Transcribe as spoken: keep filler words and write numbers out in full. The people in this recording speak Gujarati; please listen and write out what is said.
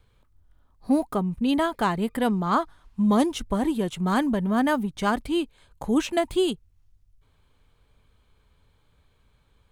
હું કંપનીના કાર્યક્રમમાં મંચ પર યજમાન બનવાના વિચારથી ખુશ નથી.